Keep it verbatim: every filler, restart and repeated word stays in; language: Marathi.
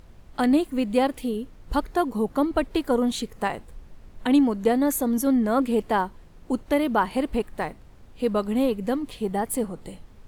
अनेक विद्यार्थी फक्त घोकंपट्टी करून शिकतायत आणि मुद्द्यांना समजून न घेता उत्तरे बाहेर फेकतायत हे बघणे एकदम खेदाचे होते.